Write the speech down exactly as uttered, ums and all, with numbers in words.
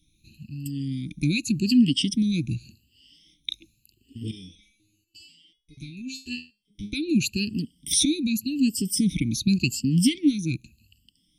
Давайте будем лечить молодых. Потому что, потому что ну, все обосновывается цифрами. Смотрите, неделю назад